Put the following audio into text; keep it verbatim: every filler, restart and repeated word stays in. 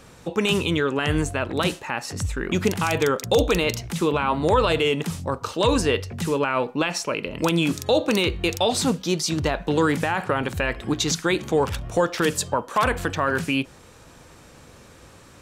opening in your lens that light passes through. You can either open it to allow more light in or close it to allow less light in. When you open it, it also gives you that blurry background effect, which is great for portraits or product photography.